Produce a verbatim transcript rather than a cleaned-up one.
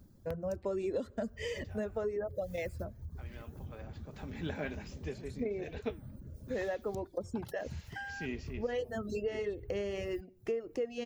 no he podido, no he podido con eso. A mí me da un poco de asco también, la verdad, si te soy sincero. Sí, me da como cositas. Sí, sí. Bueno, Miguel, eh, qué, qué bien